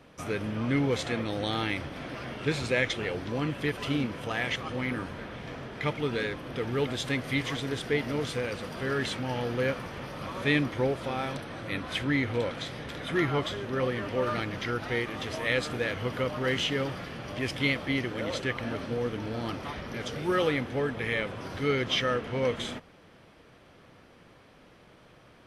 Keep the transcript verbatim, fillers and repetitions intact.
The newest in the line. This is actually a one fifteen flash pointer. A couple of the, the real distinct features of this bait, notice that it has a very small lip, a thin profile, and three hooks. Three hooks is really important on your jerkbait. It just adds to that hookup ratio. You just can't beat it when you stick them with more than one. And it's really important to have good, sharp hooks.